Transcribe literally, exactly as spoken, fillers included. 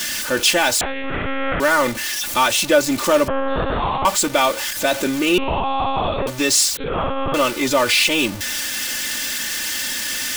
her chest around. Uh, she does incredible talks about that the main of this phenomenon is our shame.